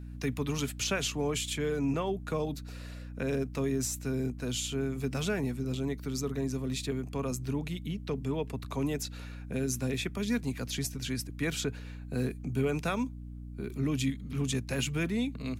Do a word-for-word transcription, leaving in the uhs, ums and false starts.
tej podróży w przeszłość. No Code to jest też wydarzenie, wydarzenie, które zorganizowaliście po raz drugi i to było pod koniec, zdaje się, października, trzydziesty trzydziesty pierwszy. Byłem tam. Ludzi, ludzie też byli.